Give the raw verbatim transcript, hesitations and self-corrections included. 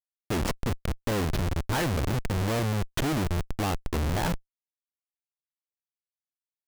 Ivan from Rome to locked in that.